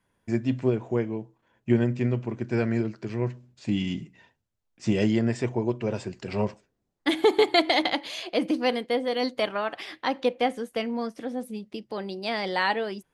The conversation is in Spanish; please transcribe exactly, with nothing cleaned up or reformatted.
ese tipo de juego, yo no entiendo por qué te da miedo el terror, si, si ahí en ese juego tú eras el terror. Es diferente ser el terror a que te asusten monstruos así tipo niña del aro y